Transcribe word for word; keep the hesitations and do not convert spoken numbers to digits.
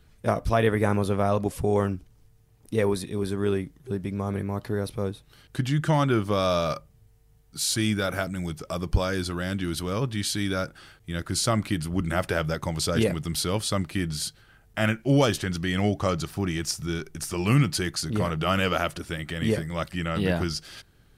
I played every game I was available for, and yeah, it was it was a really really big moment in my career, I suppose. Could you kind of uh, see that happening with other players around you as well? Do you see that, you know, because some kids wouldn't have to have that conversation yeah. with themselves. Some kids, and it always tends to be in all codes of footy, it's the it's the lunatics that yeah. kind of don't ever have to think anything, yeah. like, you know, yeah. because